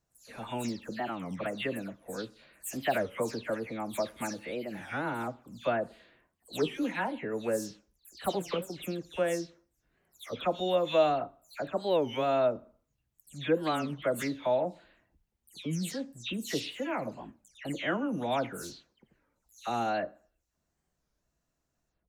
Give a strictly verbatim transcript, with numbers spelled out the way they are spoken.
cojones to bet on them, but I didn't, of course. Instead, I focused everything on Bucks minus eight and a half. But what you had here was a couple of special teams plays, a couple of uh, a couple of uh, good runs by Breece Hall, and you just beat the shit out of them. And Aaron Rodgers, uh,